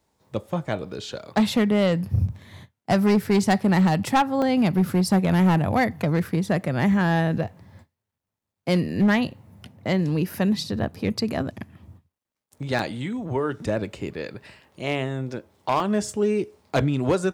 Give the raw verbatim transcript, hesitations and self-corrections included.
the fuck out of this show. I sure did. Every free second I had traveling, every free second I had at work, every free second I had in night, and we finished it up here together. Yeah, you were dedicated. And honestly, I mean, was it